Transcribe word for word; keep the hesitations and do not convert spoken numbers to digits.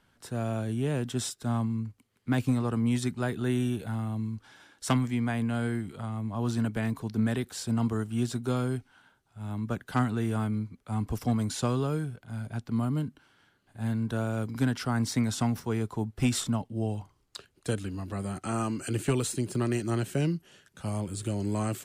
Uh, yeah, just um, making a lot of music lately. Um, some of you may know um, I was in a band called The Medics a number of years ago, um, but currently I'm um, performing solo uh, at the moment, and uh, I'm going to try and sing a song for you called Peace Not War. Deadly, my brother. Um, and if you're listening to ninety-eight point nine F M, Carl is going live